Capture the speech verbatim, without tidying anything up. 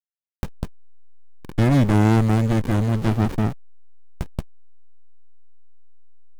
eré ìdárayá máa ń jẹ́ kí a mọ́ jáfáfá.